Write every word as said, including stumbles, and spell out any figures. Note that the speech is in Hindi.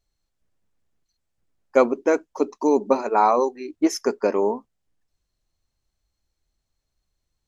कब तक खुद को बहलाओगी, इश्क करो।